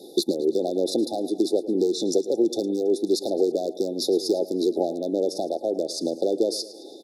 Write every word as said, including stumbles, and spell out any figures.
is made. And I know sometimes with these recommendations, like every ten years, we just kind of weigh back in, sort of see how things are going. And I know that's not that hard to estimate, but I guess